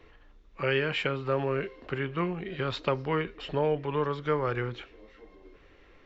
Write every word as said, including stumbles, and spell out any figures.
А я сейчас домой приду, я с тобой снова буду разговаривать.